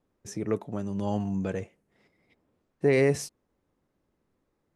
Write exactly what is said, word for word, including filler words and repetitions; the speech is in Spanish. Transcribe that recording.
decirlo como en un hombre. Es